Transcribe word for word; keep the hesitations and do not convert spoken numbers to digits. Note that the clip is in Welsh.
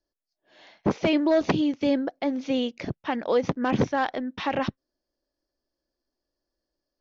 Theimlodd hi ddim yn ddig pan oedd Martha yn parablu